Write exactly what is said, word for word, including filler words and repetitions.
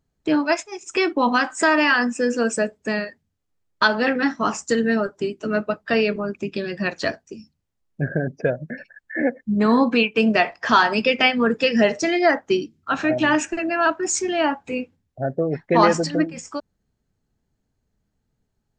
तो वैसे इसके बहुत सारे आंसर्स हो सकते हैं। अगर मैं हॉस्टल में होती तो मैं पक्का ये बोलती कि मैं घर जाती। अच्छा। नो बीटिंग दैट, खाने के टाइम उड़ के घर चले जाती और फिर हाँ। क्लास करने वापस चले आती। हाँ तो उसके लिए तो हॉस्टल में तुम। किसको